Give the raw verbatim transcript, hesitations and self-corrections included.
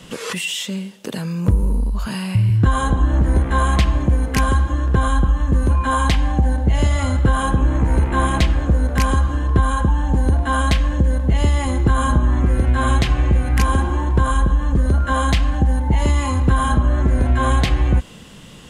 Le péché de l'amour est...